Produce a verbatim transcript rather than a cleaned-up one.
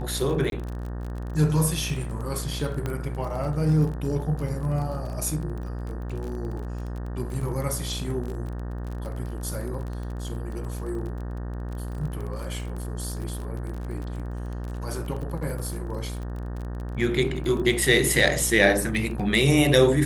sobre? Eu tô assistindo, eu assisti a primeira temporada e eu tô acompanhando a, a segunda. Eu tô domingo agora assisti o, o capítulo que saiu, se eu não me engano foi o quinto, eu acho, ou foi o sexto, agora meio perdi. Mas eu tô acompanhando, assim, eu gosto. E o que o que você me recomenda? Eu ouvi